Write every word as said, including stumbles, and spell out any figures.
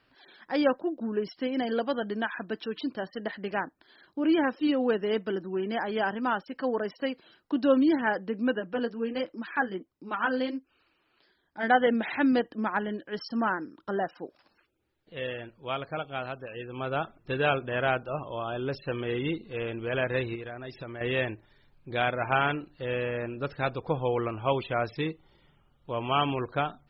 ayaa ku guulaystay inay labada dhinac xabad joojintaasi dhex dhigaan. wariyaha V O A ee Beledweyne ayaa arrimahaasi ka waraystay gudoomiyaha degmada Beledweyne Maxallin Macallin Arade Maxamed Macallin Cismaan Qalaafo. een waa la kala qaad hadda ciidamada dadaal dheeraad ah oo ay la sameeyay een beelaha reer Hiiraan ay sameeyeen gaar ahaan een dadka hadda ku howlan hawshaasi waa maamulka